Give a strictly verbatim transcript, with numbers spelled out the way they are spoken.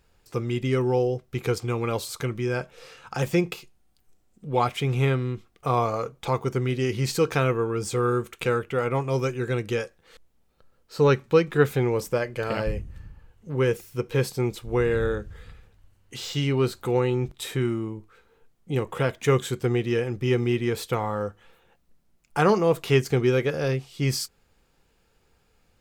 the media role because no one else is going to be that. I think watching him uh, talk with the media, he's still kind of a reserved character. I don't know that you're going to get... So, like, Blake Griffin was that guy yeah. with the Pistons where he was going to, you know, crack jokes with the media and be a media star. I don't know if Cade's going to be like, uh, he's...